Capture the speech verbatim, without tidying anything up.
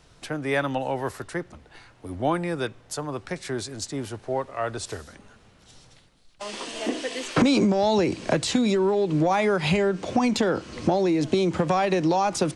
Turn the animal over for treatment. We warn you that some of the pictures in Steve's report are disturbing. Meet Molly, a two-year-old wire-haired pointer. Molly is being provided lots of